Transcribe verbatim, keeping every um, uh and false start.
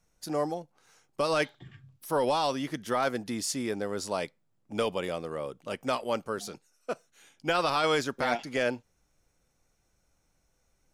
to normal. But like for a while, you could drive in D C and there was like nobody on the road, like not one person. Now the highways are packed yeah. again.